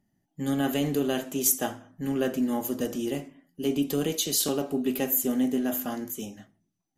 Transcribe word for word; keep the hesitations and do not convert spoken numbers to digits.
Non avendo l'artista nulla di nuovo da dire, l'editore cessò la pubblicazione della fanzine.